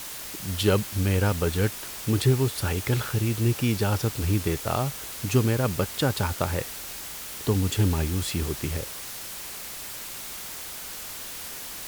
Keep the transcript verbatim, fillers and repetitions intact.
जब मेरा बजट मुझे वो साइकिल खरीदने की इजाज़त नहीं देता जो मेरा बच्चा चाहता है, तो मुझे मायूसी होती है।